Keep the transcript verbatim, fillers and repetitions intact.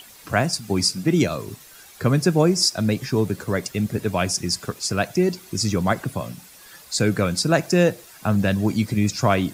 press voice and video. Come into voice and make sure the correct input device is selected. This is your microphone. So go and select it. And then what you can do is try